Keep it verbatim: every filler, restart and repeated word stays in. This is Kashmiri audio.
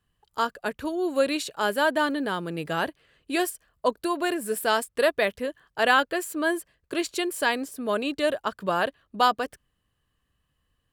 اکھ اٹھووُہ ؤرِش آزادانہٕ نامہ نِگار یۄس اکتوبر زٕ ساس ترٛے پٮ۪ٹھٕ عراقس منٛز کرسچن سائنس مانیٹر اخبار باپتھ